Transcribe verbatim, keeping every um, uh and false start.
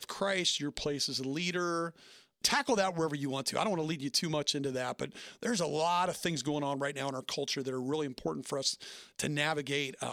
Christ, your place as a leader. Tackle that wherever you want to. I don't want to lead you too much into that, but there's a lot of things going on right now in our culture that are really important for us to navigate. Uh,